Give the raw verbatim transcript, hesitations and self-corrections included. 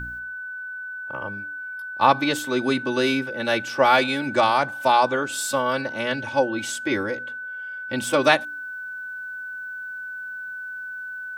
Um, obviously, we believe in a triune God, Father, Son, and Holy Spirit. And so that